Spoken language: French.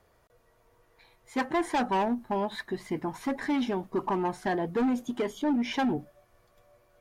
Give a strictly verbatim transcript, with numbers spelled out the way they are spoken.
Certains savants pensent que c'est dans cette région que commença la domestication du chameau.